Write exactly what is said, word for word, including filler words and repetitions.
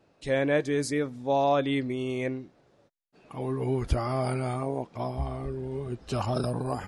كنجزي الظالمين. قوله تعالى وقالوا اتخذ الرحمن